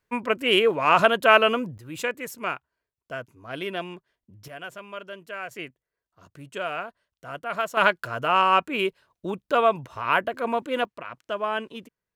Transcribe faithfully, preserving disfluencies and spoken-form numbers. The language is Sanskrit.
प्रति वाहनचालनं द्विषति स्म, तत् मलिनं, जनसम्मर्दं च आसीत्, अपि च ततः सः कदापि उत्तमं भाटकमपि न प्राप्तवान् इति।